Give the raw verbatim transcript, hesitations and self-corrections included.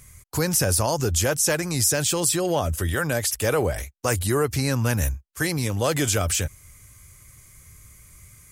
Quince has all the jet-setting essentials you'll want for your next getaway, like European linen, premium luggage option.